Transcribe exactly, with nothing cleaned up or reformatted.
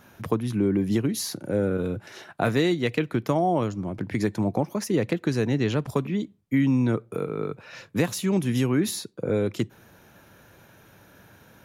produisent le, le virus, euh, avait, il y a quelques temps, je ne me rappelle plus exactement quand, je crois que c'est il y a quelques années déjà, produit une euh, version du virus euh, qui est